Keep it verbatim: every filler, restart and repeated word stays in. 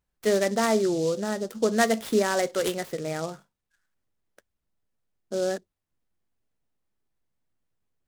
เจอกันได้อยู่น่าจะทุกคนน่าจะเคลียร์อะไรตัวเองกันเสร็จแล้วอะเออ